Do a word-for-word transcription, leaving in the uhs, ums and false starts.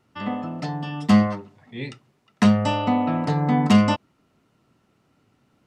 Aquí.